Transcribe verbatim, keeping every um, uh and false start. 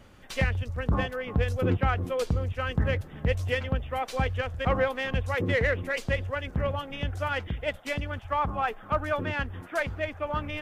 Cash and Prince Henry's in with a shot, so is Moonshine six. It's Genuine Strawfly, Justin. A Real Man is right there. Here's Trey Stace running through along the inside. It's Genuine Strawfly, A Real Man. Trey Stace along the